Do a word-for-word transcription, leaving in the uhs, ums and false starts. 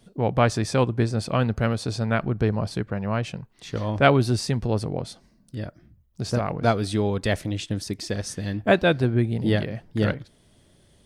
well, basically sell the business, own the premises, and that would be my superannuation. Sure. That was as simple as it was. Yeah. To start that, with. That was your definition of success then? At, at the beginning, yeah. Yeah, yeah. Correct.